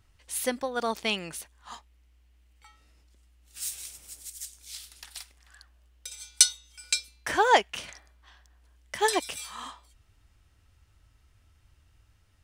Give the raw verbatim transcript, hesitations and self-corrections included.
Simple little things. Cook. Cook.